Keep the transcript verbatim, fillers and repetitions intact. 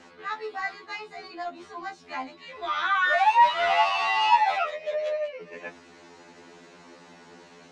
Happy Valentine's and I love you so much, galing kay Mars!